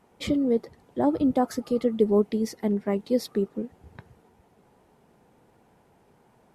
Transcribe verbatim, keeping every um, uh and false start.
with love-intoxicated devotees and righteous people.